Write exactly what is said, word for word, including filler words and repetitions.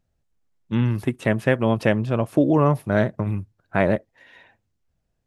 Ừ, thích chém xếp đúng không? Chém cho nó phũ đúng không? Đấy, ừ, hay đấy.